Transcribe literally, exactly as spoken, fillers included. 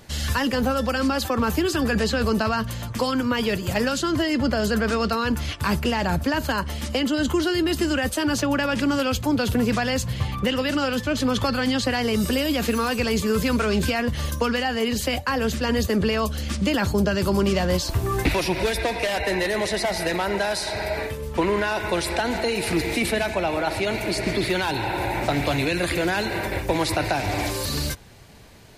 alcanzado por ambas formaciones, aunque el P S O E contaba con mayoría. Los once diputados del P P votaban a Clara Plaza. En su discurso de investidura, Chan aseguraba que uno de los puntos principales del gobierno de los próximos cuatro años será el empleo y afirmaba que la institución provincial volverá a adherirse a los planes de empleo de la Junta de Comunidades. Por supuesto que atenderemos esas demandas con una constante y fructífera colaboración institucional, tanto a nivel regional como estatal.